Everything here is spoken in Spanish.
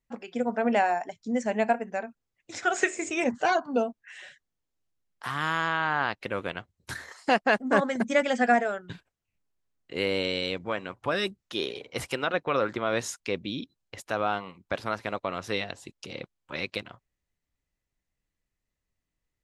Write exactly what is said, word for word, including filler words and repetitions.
porque quiero comprarme la, la skin de Sabrina Carpenter. Y no sé si sigue estando. Ah, creo que no. No, mentira que la sacaron. Eh, bueno, puede que... Es que no recuerdo la última vez que vi, estaban personas que no conocía, así que puede que no.